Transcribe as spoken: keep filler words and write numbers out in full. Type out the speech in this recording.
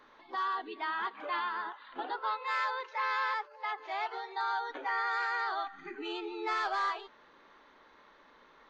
旅立った男が歌ったセブンの歌をみんなは